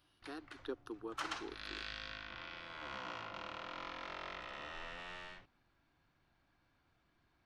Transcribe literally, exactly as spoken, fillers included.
Dad picked up the weapon joyfully.